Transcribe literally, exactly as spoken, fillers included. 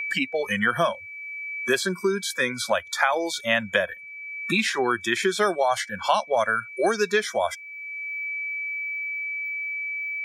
people in your home. This includes things like towels and bedding. Be sure dishes are washed in hot water or the dishwasher.